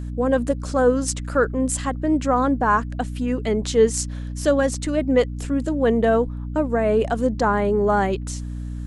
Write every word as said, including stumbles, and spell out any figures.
One of the closed curtains had been drawn back a few inches so as to admit through the window a ray of the dying light.